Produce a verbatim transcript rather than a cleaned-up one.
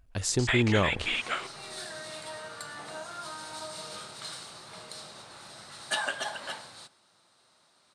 I simply know.